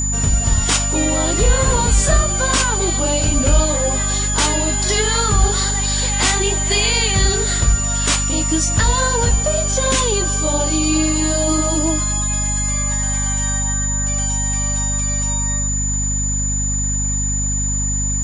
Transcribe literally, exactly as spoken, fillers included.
While you are so far away, no, I would do anything, because I would be dying for you.